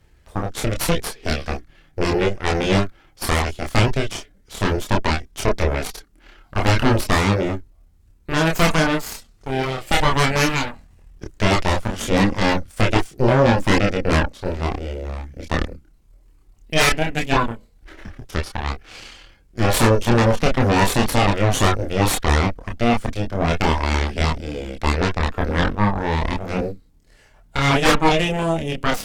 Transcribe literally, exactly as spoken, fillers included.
produktivitetshelte, nemlig Amir Salihifandic, som står bag To The Rest. Og velkommen til dig, Amir. Mange tak, Anders. Det er fedt at være med her. Det er glad for, at du siger, og fik jeg nogen fat i dit navn, som her i, i starten? Ja, det, det gjorde du. Tak skal du have. Ja, som, som jeg måske kan høre, så tager vi jo sådan via Skype, og det er fordi, du ikke er her i Danmark, der er København, og er du henne? Uh, jeg bor lige nu i Barcelona.